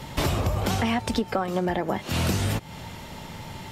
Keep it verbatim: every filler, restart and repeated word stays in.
I have to keep going no matter what.